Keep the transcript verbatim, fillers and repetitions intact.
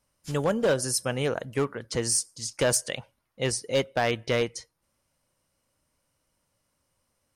No wonder this vanilla yogurt tastes disgusting. It's ate by date.